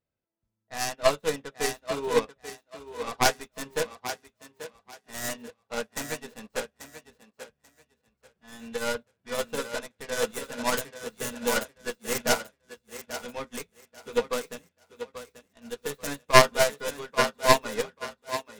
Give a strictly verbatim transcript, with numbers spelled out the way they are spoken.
and also interface to uh, uh, heartbeat sensor, heartbeat sensor, and uh, temperature sensor, temperature sensor, and uh, we also connected a G S M modem to send uh, this data, this data remotely to the person, to the person, and the system is powered by a twelve volt transformer here, transformer